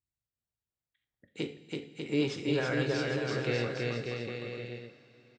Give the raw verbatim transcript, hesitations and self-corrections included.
Y, y- y- y- y- La verdad y- que y- sí, porque, porque